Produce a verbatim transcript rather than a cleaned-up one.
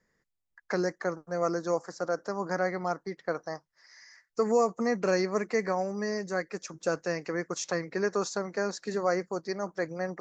Collect करने वाले जो ऑफिसर रहते हैं वो घर आके मारपीट करते हैं। तो वो अपने ड्राइवर के गांव में जाके छुप जाते हैं कि भाई कुछ टाइम के लिए। तो उस टाइम क्या है, उसकी जो वाइफ होती है ना प्रेग्नेंट